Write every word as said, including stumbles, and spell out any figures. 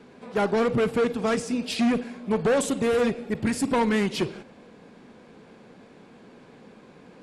E agora o prefeito vai sentir no bolso dele e principalmente